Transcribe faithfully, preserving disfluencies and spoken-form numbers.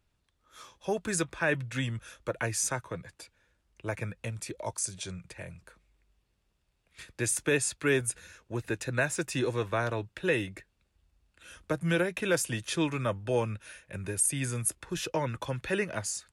Hope is a pipe dream, but I suck on it like an empty oxygen tank. Despair spreads with the tenacity of a viral plague. But miraculously, children are born and their seasons push on, compelling us